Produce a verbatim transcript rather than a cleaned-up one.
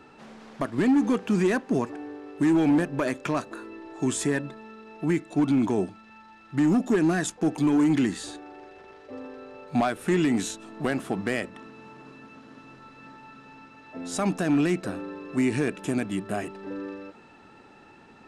But when we got to the airport, we were met by a clerk who said we couldn't go. Bihuku and I spoke no English. My feelings went for bad. Sometime later, we heard Kennedy died.